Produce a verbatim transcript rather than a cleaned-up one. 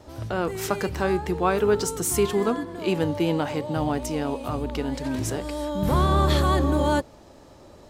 uh, whakatau te wairua just to settle them. Even then I had no idea I would get into music.